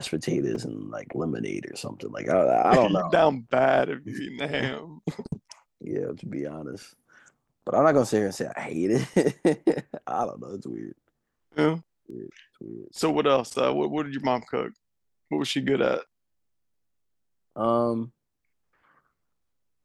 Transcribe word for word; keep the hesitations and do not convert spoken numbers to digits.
potatoes and like lemonade or something. Like I, I don't know. Down bad if you eating the ham. Yeah, to be honest. But I'm not gonna sit here and say I hate it. I don't know. It's weird. Yeah. It's weird. It's weird. So what else? Uh, what what did your mom cook? What was she good at? Um,